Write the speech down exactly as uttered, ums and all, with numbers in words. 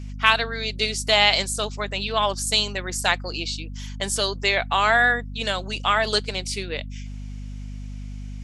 how to reduce that and so forth. And you all have seen the recycle issue. And so there are, you know, we are looking into it.